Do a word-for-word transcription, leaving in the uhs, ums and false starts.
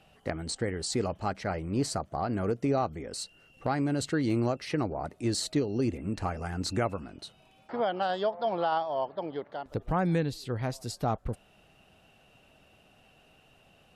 Demonstrator Silapachai Nisapa noted the obvious. Prime Minister Yingluck Shinawatra is still leading Thailand's government. The Prime Minister has to stop